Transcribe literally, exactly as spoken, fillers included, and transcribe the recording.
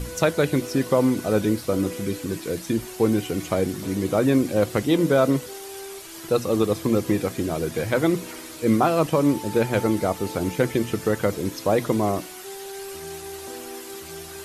zeitgleich ins Ziel kommen, allerdings dann natürlich mit äh, zielfreundlich entscheidend die Medaillen äh, vergeben werden. Das ist also das hundert Meter Finale der Herren. Im Marathon der Herren gab es einen Championship Record in zwei Komma